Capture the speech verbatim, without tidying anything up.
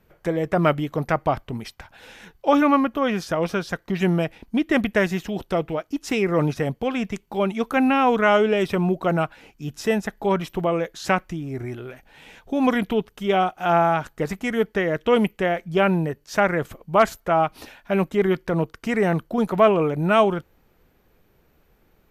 tämän viikon tapahtumista. Ohjelmamme toisessa osassa kysymme, miten pitäisi suhtautua itseironiseen poliitikkoon, joka nauraa yleisön mukana itsensä kohdistuvalle satiirille. Huumorin tutkija, äh, käsikirjoittaja ja toimittaja Janne Zaref vastaa. Hän on kirjoittanut kirjan Kuinka vallalle nauret.